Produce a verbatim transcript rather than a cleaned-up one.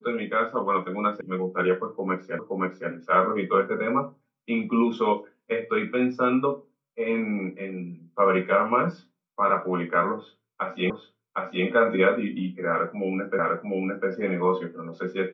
En mi casa, bueno, tengo una, me gustaría pues comercial, comercializarlo y todo este tema. Incluso estoy pensando en, en fabricar más para publicarlos así, así en cantidad y, y crear como una, crear como una especie de negocio, pero no sé si es